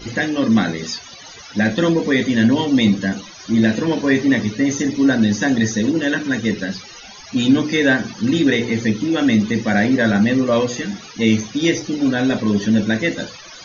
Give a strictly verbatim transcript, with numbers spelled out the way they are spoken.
están normales. La trombopoietina no aumenta y la trombopoietina que esté circulando en sangre se une a las plaquetas y no queda libre efectivamente para ir a la médula ósea y estimular la producción de plaquetas.